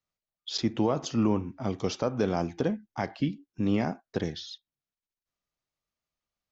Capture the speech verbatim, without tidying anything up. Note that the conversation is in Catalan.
Situats l'un al costat de l'altre, aquí n'hi ha tres.